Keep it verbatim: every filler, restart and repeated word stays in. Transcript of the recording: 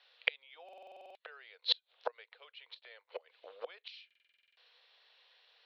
In your experience from a coaching standpoint, which